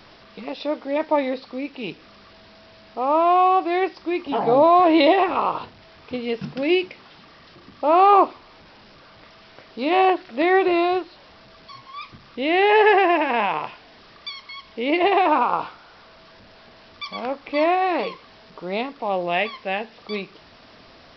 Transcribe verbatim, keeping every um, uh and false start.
Yeah, show Grandpa your Squeaky. Oh, there's Squeaky. Oh, yeah. Can you squeak? Oh. Yes, there it is. Yeah. Yeah. Okay. Grandpa likes that squeak.